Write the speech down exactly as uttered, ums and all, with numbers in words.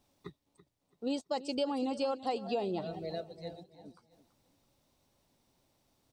વીસ પચીસ મહિનો જેવો થઈ ગયો અહીંયા.